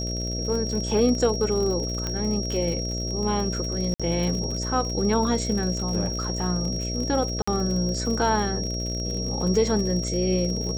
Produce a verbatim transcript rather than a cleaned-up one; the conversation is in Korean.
이거는 좀 개인적으로 과장님께 궁금한 부분인데 뭐 사업 운영하시면서 뭐 네. 가장 힘들었던 순간이 뭐 언제셨는지 뭐